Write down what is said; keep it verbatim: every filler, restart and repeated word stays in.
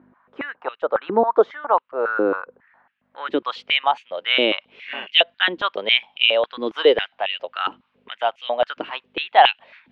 急遽ちょっとリモート収録をちょっとしてますので、若干ちょっとね、えー、音のズレだったりとか、まあ、雑音がちょっと入っていたら、